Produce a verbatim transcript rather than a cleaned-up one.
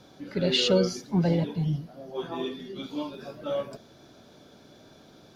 que la chose en valait la peine.